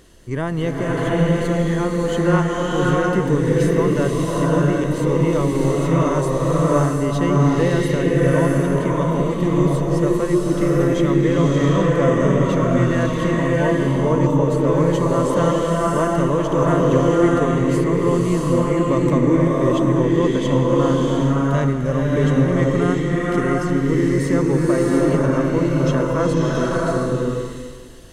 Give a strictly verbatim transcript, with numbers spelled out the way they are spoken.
ایران یکی از شهرهای مرشد وزارت تاجیکستان در اتحاد اقتصادی اوراسیا است و اندیشه عمده از تحلیلگران اینکه مقامات روس سفر پوتین به دوشنبه را اعلام کرده نشان می‌دهد که آنها دنبال خواسته‌هایشان هستند و تلاش دارند جانب تاجیکستان را نیز مایل به قبول پیشنهاداتشان کنند. تحلیلگران پیش‌بینی می‌کنند که رئیس جمهور روسیه با پیگیری هدف‌های مشخص متوجه است.